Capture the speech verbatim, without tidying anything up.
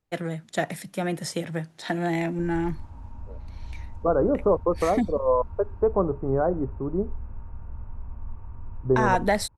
Serve, cioè effettivamente serve, cioè non è un... Guarda, io so, poi tra l'altro, te, te quando finirai gli studi? Bene o Ah, male. adesso